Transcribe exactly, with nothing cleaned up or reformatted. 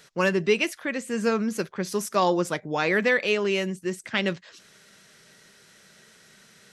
one of the biggest criticisms of Crystal Skull was like, why are there aliens? This kind of